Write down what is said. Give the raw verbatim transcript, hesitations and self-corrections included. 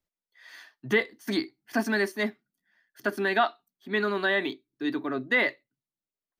で、次、ふたつめですね。ふたつめが、姫野の悩みというところで、